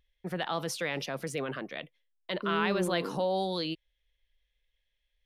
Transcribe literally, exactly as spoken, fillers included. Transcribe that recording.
for the Elvis Duran show for Z one hundred. And Ooh. I was like, holy